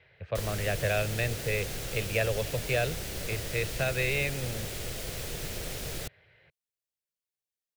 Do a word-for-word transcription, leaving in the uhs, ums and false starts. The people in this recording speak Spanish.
de forma unilateralmente el diálogo social, es esa de